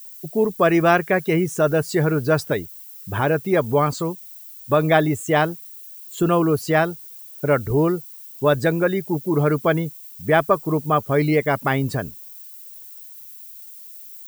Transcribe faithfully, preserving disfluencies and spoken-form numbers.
कुकुर परिवारका केही सदस्यहरू जस्तै भारतीय ब्वाँसो, बङ्गाली स्याल, सुनौलो स्याल र ढोल वा जङ्गली कुकुरहरू पनि व्यापक रूपमा फैलिएका पाइन्छन्।